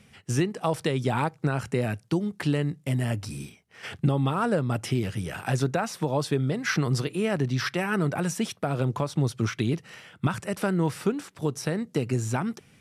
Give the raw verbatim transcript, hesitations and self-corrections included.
sind auf der Jagd nach der dunklen Energie. Normale Materie, also das, woraus wir Menschen, unsere Erde, die Sterne und alles Sichtbare im Kosmos besteht, macht etwa nur fünf Prozent der Gesamt